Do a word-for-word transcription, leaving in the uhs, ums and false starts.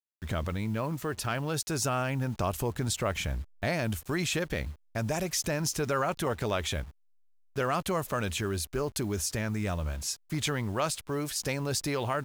company known for timeless design and thoughtful construction and free shipping, and that extends to their outdoor collection. Their outdoor furniture is built to withstand the elements, featuring rust-proof stainless steel hardware